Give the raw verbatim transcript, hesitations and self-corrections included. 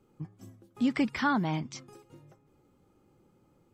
You could comment.